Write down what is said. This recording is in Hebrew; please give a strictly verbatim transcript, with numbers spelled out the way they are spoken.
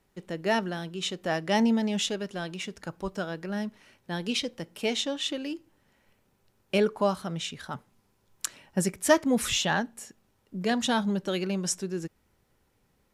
את הגב, להרגיש את האגן אם אני יושבת, להרגיש את כפות הרגליים, להרגיש את הקשר שלי אל כוח המשיכה. אז זה קצת מופשט, גם כשאנחנו מתרגלים בסטודיו זה